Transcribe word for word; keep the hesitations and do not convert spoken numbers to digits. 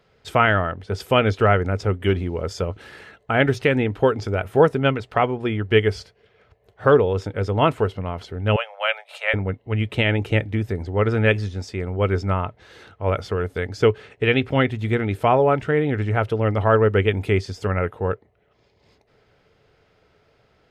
firearms, as fun as driving. That's how good he was. So I understand the importance of that. Fourth Amendment is probably your biggest hurdle as, as a law enforcement officer, knowing when and can, when, when you can and can't do things. What is an exigency and what is not, all that sort of thing. So at any point, did you get any follow-on training, or did you have to learn the hard way by getting cases thrown out of court?